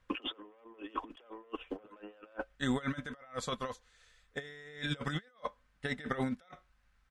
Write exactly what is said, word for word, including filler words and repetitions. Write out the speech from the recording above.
gusto saludarlos y escucharlos. Buena mañana. Igualmente para nosotros. Eh, lo primero que hay que preguntar,